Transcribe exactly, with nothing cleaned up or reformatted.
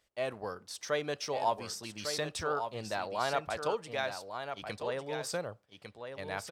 Edwards. Trey Mitchell, Edwards. obviously the Trey center Mitchell, obviously in that lineup. I told you guys, lineup. he can I play a little guys, center. He can play a little And after